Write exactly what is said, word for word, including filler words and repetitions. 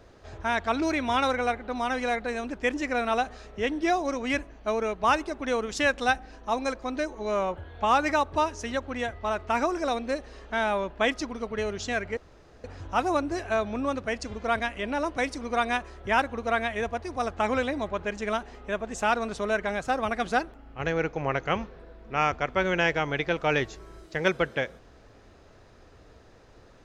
கல்லூரி மாணவர்களாக இருக்கட்டும் மாணவிகளாக இருக்கட்டும் இதை வந்து தெரிஞ்சுக்கிறதுனால எங்கேயோ ஒரு உயிர் ஒரு பாதிக்கக்கூடிய ஒரு விஷயத்தில் அவங்களுக்கு வந்து பாதுகாப்பாக செய்யக்கூடிய பல தகவல்களை வந்து பயிற்சி கொடுக்கக்கூடிய ஒரு விஷயம் இருக்குது. அதை வந்து முன் வந்து பயிற்சி கொடுக்குறாங்க. என்னெல்லாம் பயிற்சி கொடுக்குறாங்க, யார் கொடுக்குறாங்க, இதை பற்றி பல தகவல்களையும் இப்போ தெரிஞ்சுக்கலாம். இதை பற்றி சார் வந்து சொல்ல இருக்காங்க. சார் வணக்கம் சார். அனைவருக்கும் வணக்கம். நான் கற்பக விநாயகா மெடிக்கல் காலேஜ் செங்கல்பட்டு